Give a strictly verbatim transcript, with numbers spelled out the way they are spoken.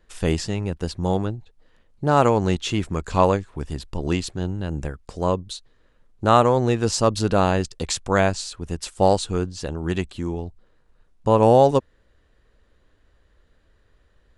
facing at this moment not only Chief McCulloch with his policemen and their clubs, not only the subsidized Express with its falsehoods and ridicule, but all the